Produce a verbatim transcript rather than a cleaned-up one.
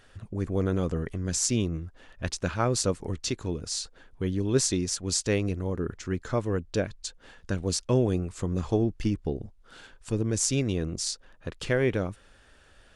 with one another in Messene at the house of Orticulus, where Ulysses was staying in order to recover a debt that was owing from the whole people, for the Messenians had carried off